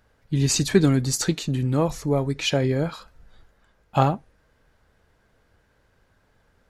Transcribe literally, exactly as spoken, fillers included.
Il est situé dans le district du North Warwickshire, à